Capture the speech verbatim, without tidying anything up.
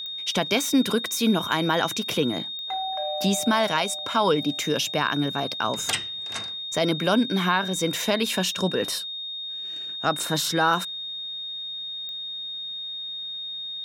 Stattdessen drückt sie noch einmal auf die Klingel. Diesmal reißt Paul die Tür sperrangelweit auf. Seine blonden Haare sind völlig verstrubbelt. Hab verschlafen.